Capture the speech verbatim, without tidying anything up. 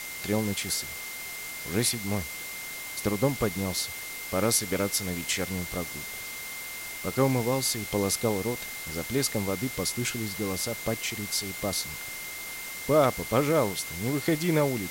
Смотрел на часы. Уже седьмой. С трудом поднялся. Пора собираться на вечернюю прогулку. Пока умывался и полоскал рот, за плеском воды послышались голоса падчерицы и пасынка. «Папа, пожалуйста, не выходи на улицу.